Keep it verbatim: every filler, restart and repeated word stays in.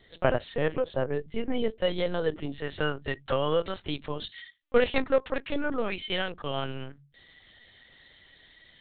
para hacerlo, ¿sabes? Disney está lleno de princesas de todos los tipos. Por ejemplo, ¿por qué no lo hicieron con